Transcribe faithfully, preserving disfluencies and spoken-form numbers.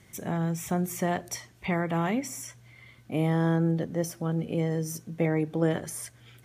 uh, Sunset Paradise, and this one is Berry Bliss.